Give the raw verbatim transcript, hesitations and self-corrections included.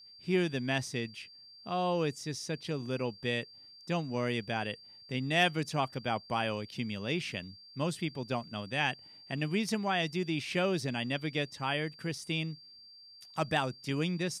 hear the message, oh, it's just such a little bit, don't worry about it. They never talk about bioaccumulation. Most people don't know that. And the reason why I do these shows and I never get tired, Christine, about doing this